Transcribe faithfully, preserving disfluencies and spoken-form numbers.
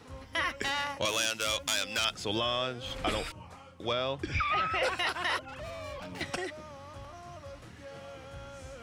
Orlando, I am not Solange. I don't well.